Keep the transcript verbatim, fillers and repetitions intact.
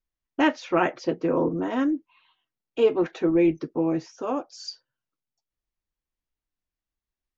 "That's right," said the old man, able to read the boy's thoughts.